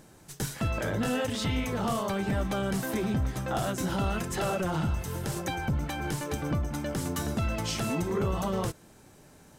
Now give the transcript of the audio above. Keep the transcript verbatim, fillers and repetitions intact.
انرژی های منفی از هر طرف، شور و